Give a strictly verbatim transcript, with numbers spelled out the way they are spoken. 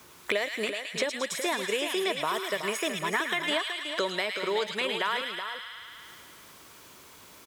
clerk ने जब मुझसे अंग्रेजी में बात करने से मना कर दिया तो मैं क्रोध में लाल